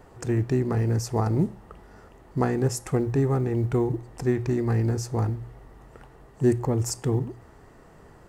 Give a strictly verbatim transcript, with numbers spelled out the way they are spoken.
three t minus one minus twenty-one into three t minus one equals to